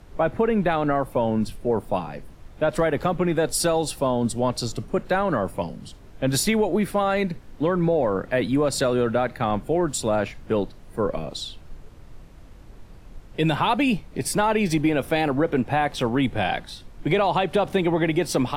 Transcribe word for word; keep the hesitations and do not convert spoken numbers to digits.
by putting down our phones for five. That's right, a company that sells phones wants us to put down our phones. And to see what we find, learn more at uscellular.com forward slash built for us. In the hobby, it's not easy being a fan of ripping packs or repacks. We get all hyped up thinking we're going to get some